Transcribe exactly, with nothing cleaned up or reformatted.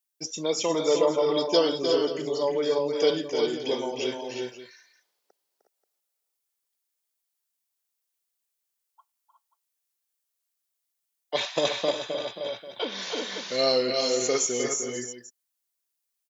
Destination, le d'aller en Angleterre, ils auraient pu nous envoyer en Italie pour aller bien manger. Ah, oui, ça c'est vrai, c'est vrai.